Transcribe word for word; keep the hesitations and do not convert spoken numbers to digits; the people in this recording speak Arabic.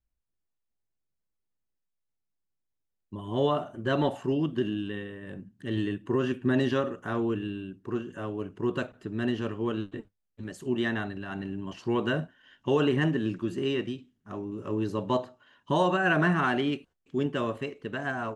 ما هو ده مفروض البروجكت مانجر او البروج او البرودكت مانجر هو المسؤول يعني عن ال- عن المشروع ده. هو اللي يهندل الجزئية دي او او يظبطها. هو بقى رماها عليك وانت وافقت بقى